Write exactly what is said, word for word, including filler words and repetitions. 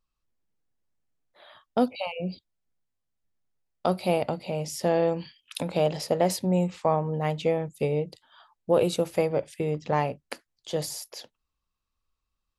Okay, okay, okay. So, okay, so let's move from Nigerian food. What is your favorite food like? Just